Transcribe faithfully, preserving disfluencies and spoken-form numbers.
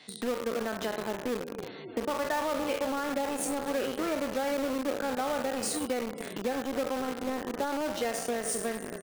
dua puluh enam jatuhan pin. Tempat pertama milik pemain dari Singapura itu yang berjaya menundukkan lawan dari Sweden yang juga pemain utama Jasper